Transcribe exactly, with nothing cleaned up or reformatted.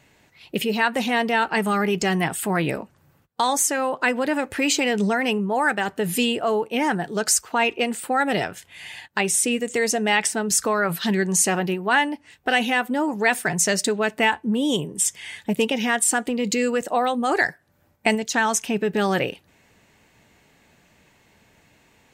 If you have the handout, I've already done that for you. Also, I would have appreciated learning more about the V O M. It looks quite informative. I see that there's a maximum score of one hundred seventy-one, but I have no reference as to what that means. I think it had something to do with oral motor and the child's capability.